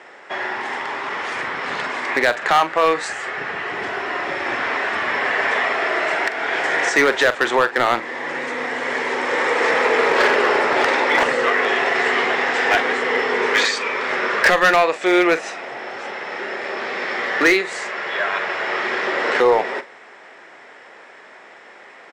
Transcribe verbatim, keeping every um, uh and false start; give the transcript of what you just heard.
We got the compost. Let's see what Jeffers working on. Just covering all the food with leaves? Yeah. Cool.